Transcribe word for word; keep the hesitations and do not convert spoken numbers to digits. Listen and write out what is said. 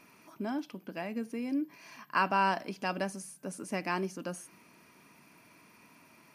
ne, strukturell gesehen. Aber ich glaube, das ist, das ist ja gar nicht so das